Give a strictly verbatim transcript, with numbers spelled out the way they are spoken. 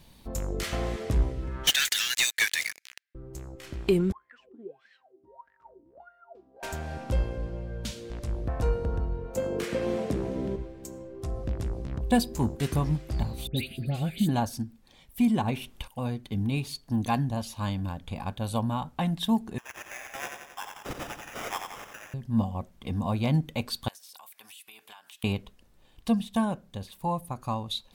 Stadtradio Göttingen. Im Gespräch. Das Publikum darf sich überraschen lassen. Vielleicht rollt im nächsten Gandersheimer Theatersommer ein Zug über Mord im Orient Express auf dem Schwebland steht. Zum Start des Vorverkaufs